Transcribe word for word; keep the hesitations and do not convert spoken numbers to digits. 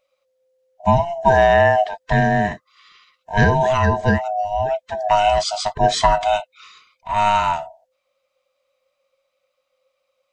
Olá, doutor. Eu, eu venho muito bem, você consegue... Ah...